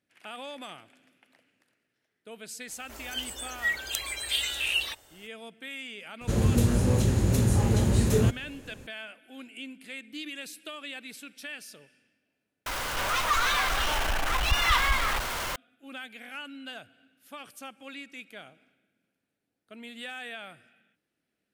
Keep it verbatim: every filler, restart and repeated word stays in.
A Roma, dove sessanta anni fa gli europei hanno posto veramente per un'incredibile storia di successo, una grande forza politica con migliaia